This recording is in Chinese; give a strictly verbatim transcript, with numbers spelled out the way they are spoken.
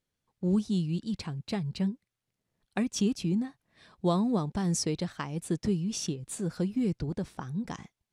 无异于一场战争，而结局呢，往往伴随着孩子对于写字和阅读的反感，